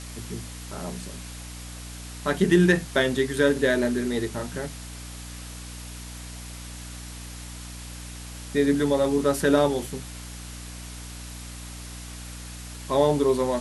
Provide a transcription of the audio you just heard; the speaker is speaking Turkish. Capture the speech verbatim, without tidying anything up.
Peki. Tamam. Hak edildi. Bence güzel bir değerlendirmeydi kanka. Dedi Bluman'a buradan selam olsun. Tamamdır o zaman.